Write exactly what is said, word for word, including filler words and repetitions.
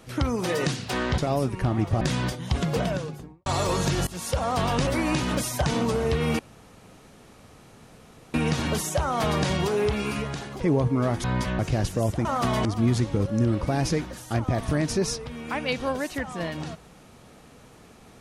Prove it. Solid comedy pop. Well, tomorrow's just a sorry, a song away. A song away. Hey, welcome to Rock's podcast for all things music, both new and classic. I'm Pat Francis. I'm April Richardson.